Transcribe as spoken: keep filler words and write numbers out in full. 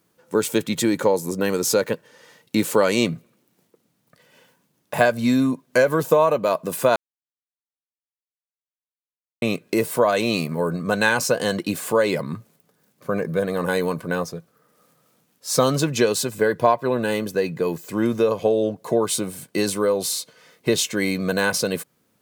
Verse fifty-two, he calls the name of the second Ephraim. Have you ever thought about the fact Ephraim, or Manasseh and Ephraim, depending on how you want to pronounce it, sons of Joseph, very popular names. They go through the whole course of Israel's history, Manasseh and Ephraim.